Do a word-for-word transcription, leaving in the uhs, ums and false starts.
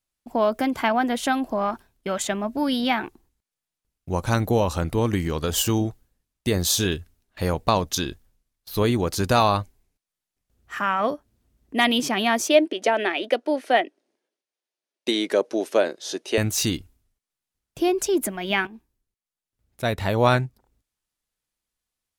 活跟台湾的生活有什么不一样？我看过很多旅游的书、电视，还有报纸，所以我知道啊。好，那你想要先比较哪一个部分？第一个部分是天气。天气怎么样？在台湾，